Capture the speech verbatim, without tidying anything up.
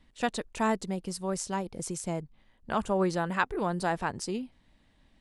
Shattuck tried to make his voice light as he said, "Not always unhappy ones, I fancy."